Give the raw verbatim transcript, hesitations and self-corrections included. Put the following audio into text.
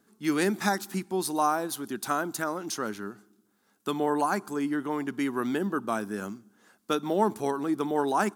you impact people's lives with your time, talent, and treasure, the more likely you're going to be remembered by them. But more importantly, the more likely